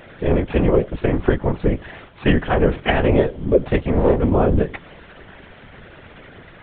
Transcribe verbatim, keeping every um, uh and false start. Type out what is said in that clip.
and attenuate the same frequency. So you're kind of adding it, but taking away the mud.